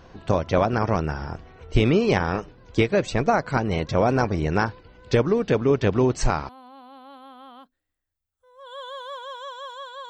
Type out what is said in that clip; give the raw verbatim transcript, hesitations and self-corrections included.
to jawana rona timi yang ge ge pingda ka ne jawana bi na w w w cha